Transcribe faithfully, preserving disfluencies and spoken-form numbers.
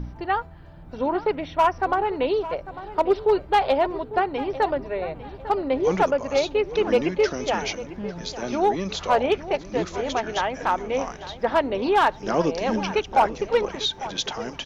इतना जोरों से विश्वास हमारा नहीं है, हम उसको इतना अहम मुद्दा नहीं समझ रहे हैं, हम नहीं समझ रहे हैं कि इसके नेगेटिव क्या है। जो हर एक सेक्टर में महिलाएं सामने जहां नहीं आती हैं, उसके कॉन्सिक्वेंसेस